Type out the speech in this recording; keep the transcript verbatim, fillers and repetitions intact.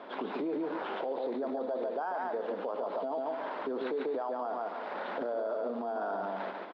discutir qual seria a modalidade dessa importação. Eu sei que há uma, uma